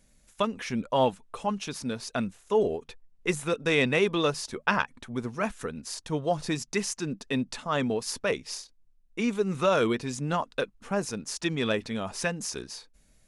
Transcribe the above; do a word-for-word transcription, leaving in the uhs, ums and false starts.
function of consciousness and thought is that they enable us to act with reference to what is distant in time or space, even though it is not at present stimulating our senses.